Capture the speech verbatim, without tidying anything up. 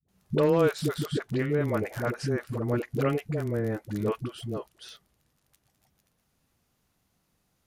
Todo esto es susceptible de manejarse de forma electrónica mediante Lotus Notes.